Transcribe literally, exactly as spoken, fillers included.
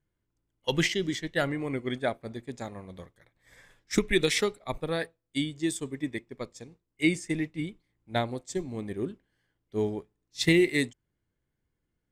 অবশ্যই বিষয়টি আমি মনে করি যে আপনাদেরকে জানানো দরকার। সুপ্রিয় দর্শক, আপনারা এই যে ছবিটি দেখতে পাচ্ছেন, এই ছেলেটি নাম হচ্ছে মনিরুল। তো সে